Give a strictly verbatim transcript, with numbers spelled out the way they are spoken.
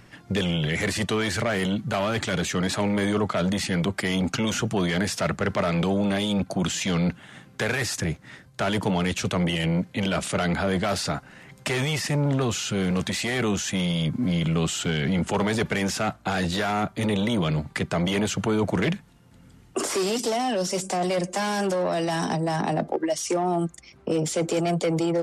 del ejército de Israel daba declaraciones a un medio local diciendo que incluso podían estar preparando una incursión terrestre, tal y como han hecho también en la Franja de Gaza. ¿Qué dicen los eh, noticieros y, y los eh, informes de prensa allá en el Líbano? ¿Que también eso puede ocurrir? Sí, claro, se está alertando a la, a la, a la población. Eh, se tiene entendido